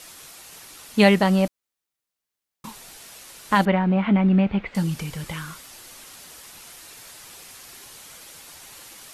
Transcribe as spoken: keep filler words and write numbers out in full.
열방의 아브라함의 하나님의 백성이 되도다.